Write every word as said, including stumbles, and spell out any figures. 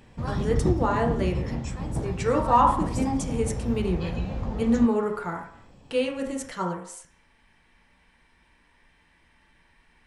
A little while later, they drove off with him to his committee room in the motor car, gay with his colors.